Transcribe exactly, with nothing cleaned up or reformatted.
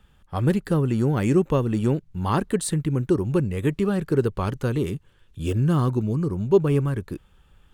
அமெரிக்காவுலயும் ஐரோப்பாவுலயும் market sentiment ரொம்ப நெகட்டிவா இருக்கிறத பார்த்தாலே என்ன ஆகுமோன்னு ரொம்ப பயமா இருக்கு.